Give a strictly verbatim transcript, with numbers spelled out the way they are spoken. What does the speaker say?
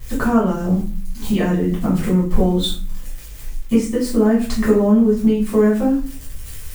To Carlyle, he added after a pause, "Is this life to go on with me forever?